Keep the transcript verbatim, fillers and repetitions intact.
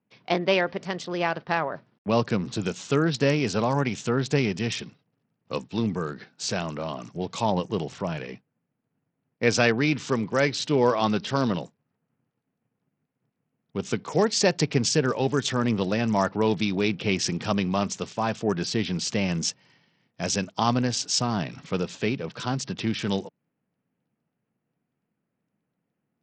and they are potentially out of power. Welcome to the Thursday, is it already Thursday edition of Bloomberg Sound On. We'll call it Little Friday. As I read from Greg Stohr on the terminal, with the court set to consider overturning the landmark Roe v. Wade case in coming months, the five four decision stands as an ominous sign for the fate of constitutional